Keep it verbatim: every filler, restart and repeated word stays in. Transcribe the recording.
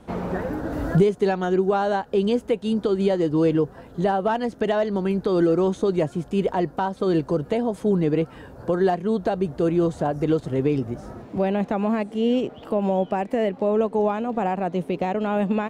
Desde la madrugada, en este quinto día de duelo, La Habana esperaba el momento doloroso de asistir al paso del cortejo fúnebre por la ruta victoriosa de los rebeldes. Bueno, estamos aquí como parte del pueblo cubano para ratificar una vez más